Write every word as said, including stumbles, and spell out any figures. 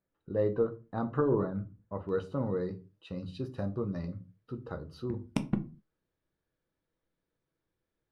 Later, Emperor Ren of Western Wei changed his temple name to Taizu.